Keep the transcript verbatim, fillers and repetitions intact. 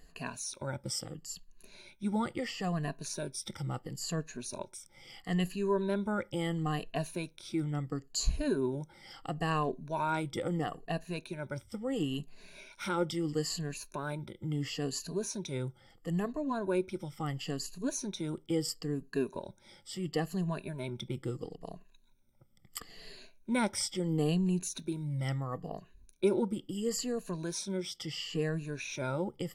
podcasts or episodes. You want your show and episodes to come up in search results. And if you remember in my F A Q number two about why, do, no, F A Q number three, how do listeners find new shows to listen to? The number one way people find shows to listen to is through Google. So you definitely want your name to be Googleable. Next, your name needs to be memorable. It will be easier for listeners to share your show if